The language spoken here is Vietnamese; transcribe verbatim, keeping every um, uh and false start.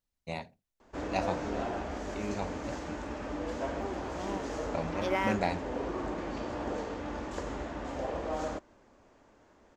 Dạ, đa phần, chứ không ít. Còn bên Vậy là bên bạn?